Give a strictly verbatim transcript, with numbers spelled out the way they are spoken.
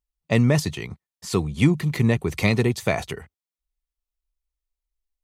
and messaging so you can connect with candidates faster.